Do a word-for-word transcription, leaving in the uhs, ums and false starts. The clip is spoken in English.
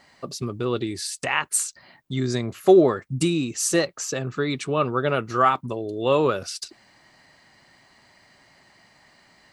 up some ability stats using four d six, and for each one we're going to drop the lowest.